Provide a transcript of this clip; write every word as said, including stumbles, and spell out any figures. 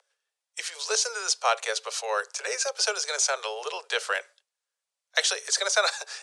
If you've listened to this podcast before, today's episode is going to sound a little different. Actually, it's going to sound